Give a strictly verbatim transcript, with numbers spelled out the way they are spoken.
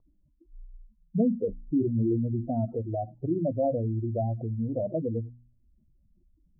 Molte furono le novità per la prima gara iridata in Europa dello